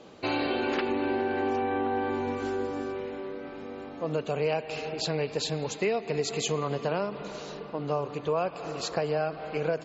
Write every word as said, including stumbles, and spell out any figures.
Ondo etorriak izan gaitezen guztiok, elizkizun honetara, ondo aurkituak, Bizkaia irrati.